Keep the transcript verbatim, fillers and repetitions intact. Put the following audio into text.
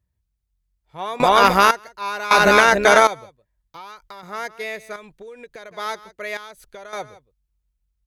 हम अहाँक आराधना करब आ अहाँकेँ सम्पूर्ण करबाक प्रयास करब।